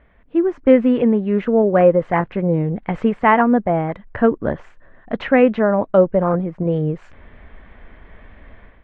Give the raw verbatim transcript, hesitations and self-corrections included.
He was busy in the usual way this afternoon as he sat on the bed, coatless, a trade journal open on his knees.